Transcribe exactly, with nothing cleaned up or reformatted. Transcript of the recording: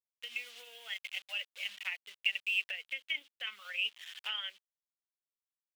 the new rule and, and what its impact is going to be. But just in summary, um,